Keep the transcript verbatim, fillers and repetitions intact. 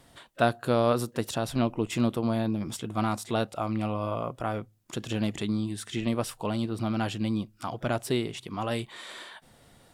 tak teď třeba jsem měl klučinu, tomu je nevím, jestli dvanáct let a měl právě přetržený přední skřížený vaz v koleni, to znamená, že není na operaci, ještě malej.